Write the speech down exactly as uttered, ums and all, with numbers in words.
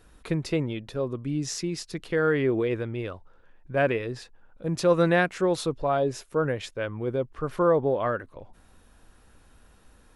continued till the bees ceased to carry away the meal, that is, until the natural supplies furnished them with a preferable article.